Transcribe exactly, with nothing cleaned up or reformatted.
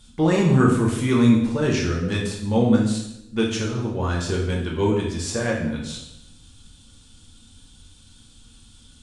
Blame her for feeling pleasure amidst moments that should otherwise have been devoted to sadness.